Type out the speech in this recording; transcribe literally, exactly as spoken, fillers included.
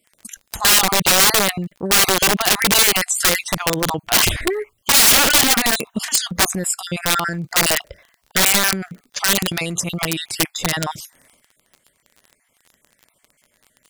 playing again and writing a little bit every day, and it's starting to go a little better. Yeah, I don't really have any actual business going on, but I am trying to maintain my YouTube channel.